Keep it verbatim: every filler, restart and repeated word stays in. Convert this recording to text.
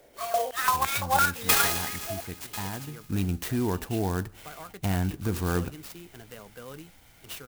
And then the Latin prefix ad, meaning to or toward, and the verb